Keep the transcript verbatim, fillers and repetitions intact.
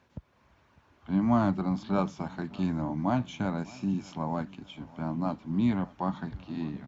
прямая трансляция хоккейного матча россия словакия чемпионат мира по хоккею